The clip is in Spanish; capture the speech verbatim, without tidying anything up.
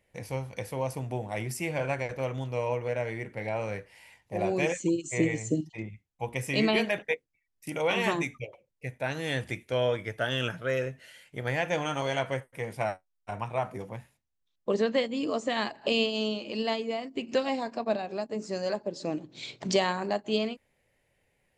Eso, eso va a ser un boom. Ahí sí es verdad que todo el mundo va a volver a vivir pegado de, de la Uy, tele. sí, sí, Porque, sí. sí, porque si viven Imagínate, de pe- si lo ven en el ajá. TikTok, que están en el TikTok y que están en las redes, imagínate una novela pues que, o sea, más rápido pues. Por eso te digo, o sea, eh, la idea del TikTok es acaparar la atención de las personas. Ya la tienen